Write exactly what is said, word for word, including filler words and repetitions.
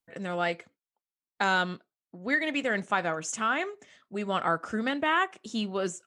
and they're like, um, we're going to be there in five hours time. We want our crewman back. He was